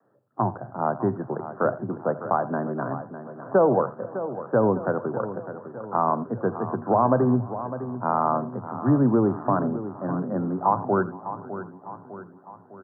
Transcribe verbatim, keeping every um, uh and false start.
Okay. Uh, digitally, for I think it was like five ninety-nine. So worth it. So incredibly worth it. Um, it's a it's a dramedy. Um, it's really really funny and and the awkward awkward awkward awkward.